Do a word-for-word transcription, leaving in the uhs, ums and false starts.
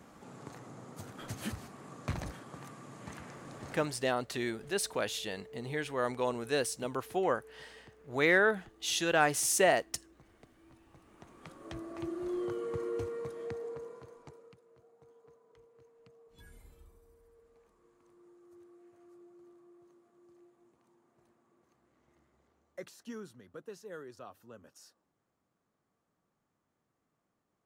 comes down to this question, and here's where I'm going with this. Number four, where should I set Excuse me, but this area is off limits.